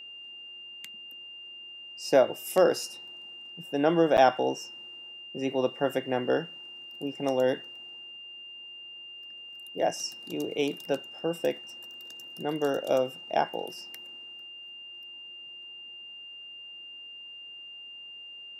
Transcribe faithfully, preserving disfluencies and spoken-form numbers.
So first, if the number of apples is equal to perfect number, we can alert, yes, you ate the perfect number of apples.